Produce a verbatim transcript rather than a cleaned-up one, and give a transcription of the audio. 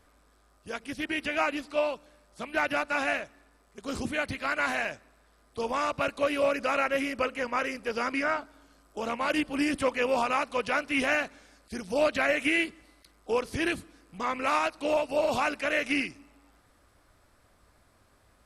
या किसी भी जगह जिसको समझा जाता है कि कोई खुफिया ठिकाना है, तो वहां पर कोई और इदारा नहीं बल्कि हमारी इंतजामिया और हमारी पुलिस जो कि वो हालात को जानती है, सिर्फ वो जाएगी और सिर्फ मामलात को वो हल करेगी।